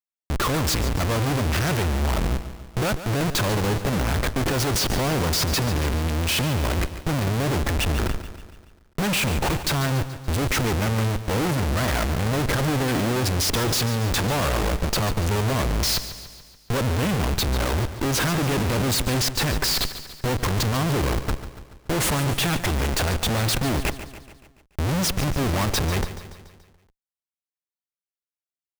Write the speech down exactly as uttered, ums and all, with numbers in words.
crazy about even having one. But then tolerate the Mac because it's far less intimidating and machine-like than a middle computer. Mention QuickTime, virtual memory, or even RAM, and they cover their ears and start singing Tomorrow at the top of their lungs. What they want to know is how to get double-spaced text, or print an envelope, or find a chapter they typed last week. These people want to make